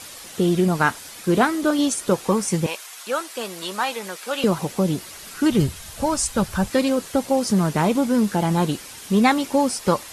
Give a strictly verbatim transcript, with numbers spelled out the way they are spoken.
ているのが、グランドイーストコースで よんてんに マイルの距離を誇り、フルコースとパトリオットコースの大部分からなり、南コースと